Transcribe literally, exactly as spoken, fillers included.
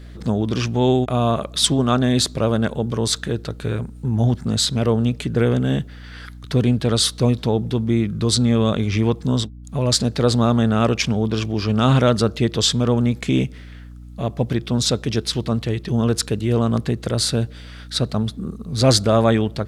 údržbou a sú na nej spravené obrovské také mohutné smerovníky drevené, ktorým teraz v tomto období doznieva ich životnosť. A vlastne teraz máme náročnú údržbu, že nahrádzať tieto smerovníky a popri tom sa, keďže sú tam tie umelecké diela na tej trase, sa tam zazdávajú, tak